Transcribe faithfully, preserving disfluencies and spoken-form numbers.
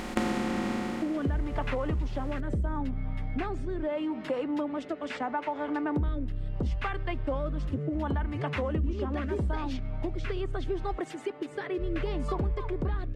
O andar me catou e puxam a nação. Não zerei o game, mas estou com a chave a correr na minha mão. Despertei todos, tipo um alarme católico, puxam a nação. Conquistei essas vezes, não preciso pensar em ninguém. Sou muito equilibrado.